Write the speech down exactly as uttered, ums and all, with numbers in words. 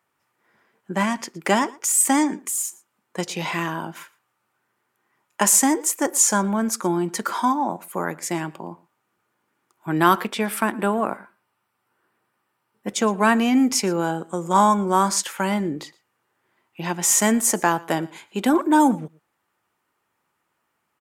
that gut sense that you have, a sense that someone's going to call, for example, or knock at your front door, that you'll run into a, a long-lost friend. You have a sense about them. You don't know